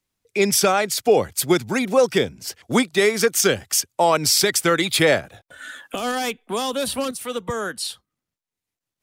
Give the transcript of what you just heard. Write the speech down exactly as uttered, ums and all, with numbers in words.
Inside Sports with Reed Wilkins. Weekdays at six on six thirty C H E D. All right. Well, this one's for the birds.